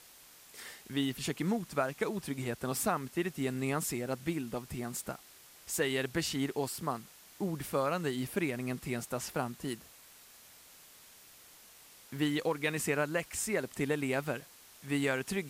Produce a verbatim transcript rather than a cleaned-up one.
Vi försöker motverka otryggheten och samtidigt ge en nyanserad bild av Tensta, säger Bashir Osman, ordförande i föreningen Tenstas framtid. Vi organiserar läxhjälp till elever. Vi gör trygg